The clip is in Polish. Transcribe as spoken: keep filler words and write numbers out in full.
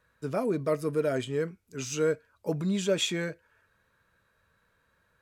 pokazywały bardzo wyraźnie, że obniża się